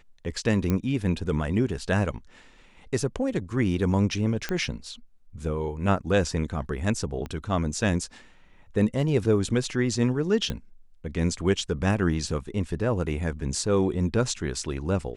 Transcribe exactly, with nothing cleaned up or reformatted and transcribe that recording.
extending even to the minutest atom, is a point agreed among geometricians, though not less incomprehensible to common sense than any of those mysteries in religion, against which the batteries of infidelity have been so industriously leveled.